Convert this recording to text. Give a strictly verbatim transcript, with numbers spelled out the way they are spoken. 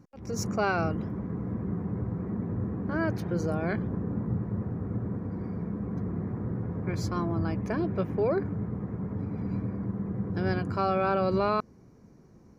What's this cloud? Oh, that's bizarre. Never saw one like that before. I've been in Colorado a long